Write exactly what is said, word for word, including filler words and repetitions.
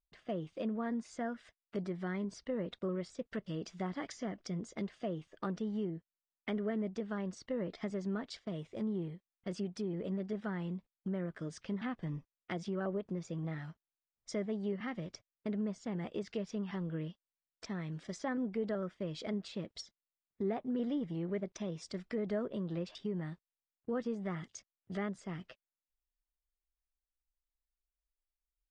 faith in oneself, the Divine Spirit will reciprocate that acceptance and faith onto you. And when the Divine Spirit has as much faith in you as you do in the Divine, miracles can happen, as you are witnessing now. So there you have it, and Miss Emma is getting hungry. Time for some good old fish and chips. Let me leave you with a taste of good old English humor. What is that, Van Sack?